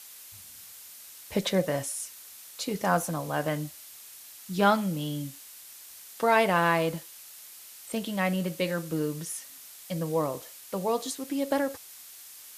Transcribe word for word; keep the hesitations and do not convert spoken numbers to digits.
Picture this, two thousand eleven, young me, bright-eyed, thinking I needed bigger boobs in the world. The world just would be a better place.